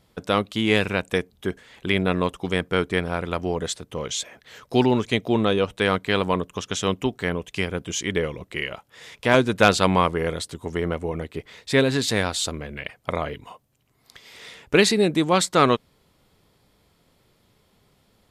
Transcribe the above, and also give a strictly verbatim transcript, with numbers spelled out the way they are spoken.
Tämä on kierrätetty linnan notkuvien pöytien äärellä vuodesta toiseen. Kulunutkin kunnanjohtaja on kelvannut, koska se on tukenut kierrätysideologiaa. Käytetään samaa vierasta kuin viime vuonnakin. Siellä se seassa menee, Raimo. Presidentin vastaanotto